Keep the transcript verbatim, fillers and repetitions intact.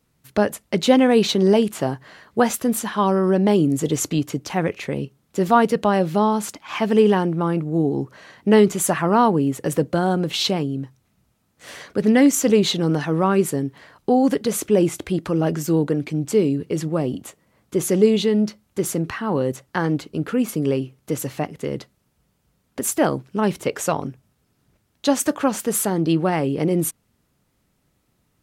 But a generation later, Western Sahara remains a disputed territory, divided by a vast, heavily landmined wall, known to Sahrawis as the Berm of Shame. With no solution on the horizon, all that displaced people like Zorgan can do is wait, disillusioned, disempowered, and, increasingly, disaffected. But still, life ticks on. Just across the Sandy Way and in